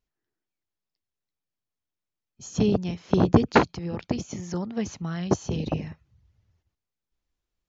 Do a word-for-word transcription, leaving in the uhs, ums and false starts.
сеня федя четвертый сезон восьмая серия